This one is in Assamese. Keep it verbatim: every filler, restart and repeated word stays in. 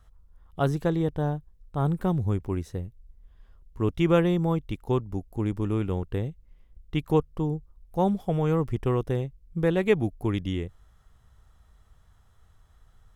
আজিকালি এটা টান কাম হৈ পৰিছে। প্ৰতিবাৰেই মই টিকট বুক কৰিবলৈ লওঁতে টিকটটো কম সময়ৰ ভিতৰতে বেলেগে বুক কৰি দিয়ে।